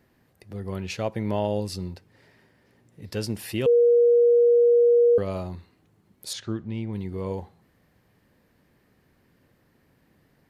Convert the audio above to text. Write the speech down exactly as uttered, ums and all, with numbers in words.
People are going to shopping malls, and it doesn't feel uh, scrutiny when you go